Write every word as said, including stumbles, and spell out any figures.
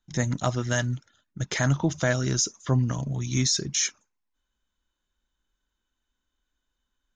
anything other than mechanical failures from normal usage.